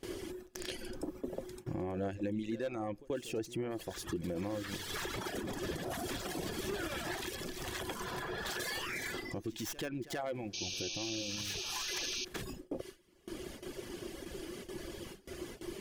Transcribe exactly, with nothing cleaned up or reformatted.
Voilà, la Milidane a un poil surestimé ma force tout de même. Hein. Enfin, faut qu'il se calme carrément quoi, en fait. Hein.